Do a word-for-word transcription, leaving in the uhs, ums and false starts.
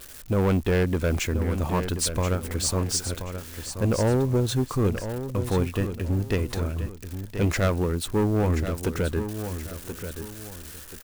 No one dared to venture near the haunted spot after sunset, and all those who could avoided it in the daytime, and travelers were warned of the dreaded